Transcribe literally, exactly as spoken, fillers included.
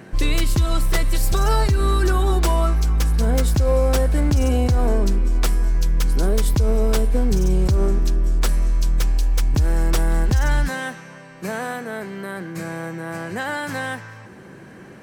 Ты еще встретишь свою любовь. Знаешь, что это не он. Знаешь, что это не он. На-на-на-на, на-на-на-на-на-на.